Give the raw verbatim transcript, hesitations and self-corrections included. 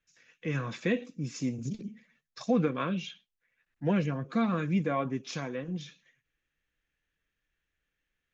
Et en fait, il s'est dit, trop dommage, moi j'ai encore envie d'avoir des challenges.